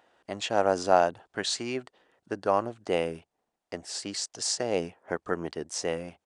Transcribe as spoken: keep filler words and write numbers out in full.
And Shahrazad perceived the dawn of day and ceased to say her permitted say.